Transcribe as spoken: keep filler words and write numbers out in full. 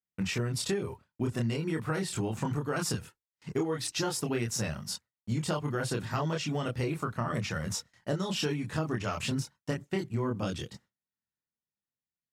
insurance too with the Name Your Price tool from Progressive. It works just the way it sounds. You tell Progressive how much you want to pay for car insurance, and they'll show you coverage options that fit your budget.